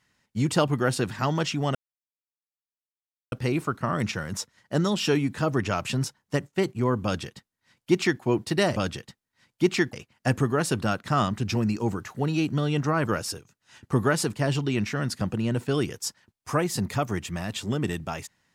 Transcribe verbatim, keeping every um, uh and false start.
You tell Progressive how much you want to pay for car insurance, and they'll show you coverage options that fit your budget. Get your quote today. Budget. Get your quote at Progressive dot com to join the over twenty-eight million drivers. Progressive Casualty Insurance Company and Affiliates. Price and coverage match limited by